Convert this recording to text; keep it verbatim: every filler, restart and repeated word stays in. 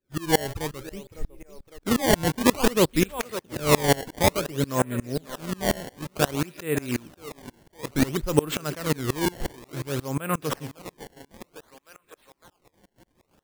Κύριο Πρόεδρε, νομίζω ότι κατά τη γνώμη μου είναι η καλύτερη επιλογή που θα μπορούσε να κάνει ο Λιβύη δεδομένων των